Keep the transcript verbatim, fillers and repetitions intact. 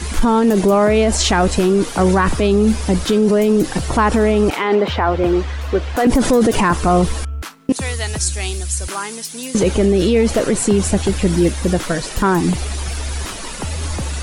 upon a glorious shouting, a rapping, a jingling, a clattering, and a shouting, with plentiful da capo, then a strain of sublimest music in the ears that receive such a tribute for the first time.